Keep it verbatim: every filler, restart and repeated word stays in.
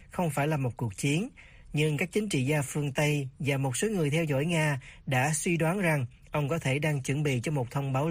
không phải là một cuộc chiến, nhưng các chính trị gia phương Tây và một số người theo dõi Nga đã suy đoán rằng ông có thể đang chuẩn bị cho một thông báo